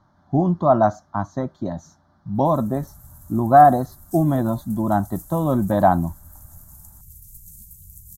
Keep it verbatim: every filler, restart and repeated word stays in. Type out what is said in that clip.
junto a las acequias, bordes, lugares húmedos durante todo el verano.